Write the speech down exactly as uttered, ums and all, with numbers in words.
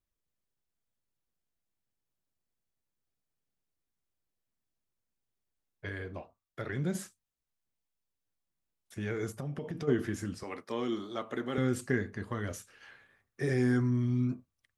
Eh, no, ¿te rindes? Sí, está un poquito difícil, sobre todo el- la primera vez que, que juegas. Em,